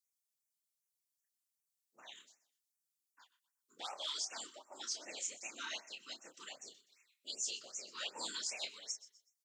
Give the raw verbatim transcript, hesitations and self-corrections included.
Bueno, vamos a buscar un poco más sobre ese tema, a ver qué encuentro por aquí. Y si consigo algunos euros,